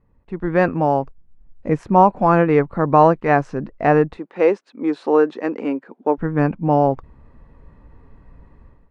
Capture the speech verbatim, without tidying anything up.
To prevent mold, a small quantity of carbolic acid added to paste, mucilage, and ink will prevent mold.